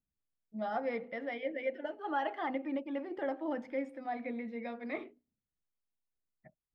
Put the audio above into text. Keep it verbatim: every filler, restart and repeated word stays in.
वाह बेटे, सही है सही है। थोड़ा सा हमारे खाने पीने के लिए भी थोड़ा पहुंच का इस्तेमाल कर लीजिएगा अपने।